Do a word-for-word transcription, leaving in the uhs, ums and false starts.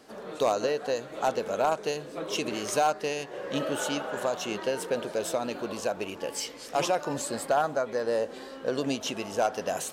toalete adevărate, civilizate, inclusiv cu facilități pentru persoane cu dizabilități, așa cum sunt standardele lumii civilizate de astăzi.